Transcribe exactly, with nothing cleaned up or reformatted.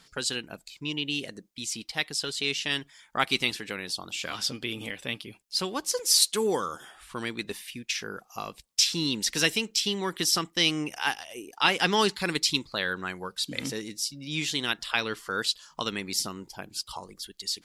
president of community at the B C Tech Association. Rocky, thanks for joining us on the show. Awesome being here. Thank you. So what's in store for maybe the future of teams? Because I think teamwork is something I, I, I'm always kind of a team player in my workspace. Mm-hmm. It's usually not Tyler first, although maybe sometimes colleagues would disagree.